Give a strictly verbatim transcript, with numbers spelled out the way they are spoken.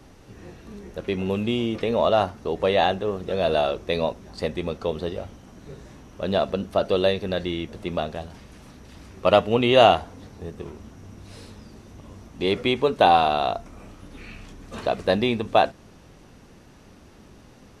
Tapi mengundi, tengoklah keupayaan tu. Janganlah tengok sentimen kaum saja. Banyak faktor lain kena dipertimbangkan. Para pengundi lah. Itu. D A P pun tak tak bertanding tempat